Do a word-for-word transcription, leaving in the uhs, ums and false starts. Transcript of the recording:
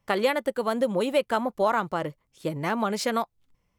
கல்யாணத்துக்கு வந்து மொய் வைக்காம போறான் பாரு, என்ன மனுஷனோ.